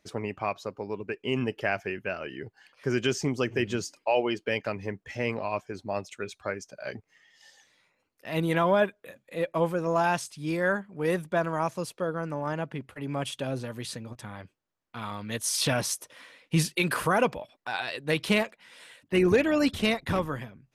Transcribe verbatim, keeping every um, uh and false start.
when he pops up a little bit in the cafe value, because it just seems like they just always bank on him paying off his monstrous price tag. And you know what? It, over the last year with Ben Roethlisberger in the lineup, he pretty much does every single time. Um, it's just, he's incredible. Uh, they can't, they literally can't cover him.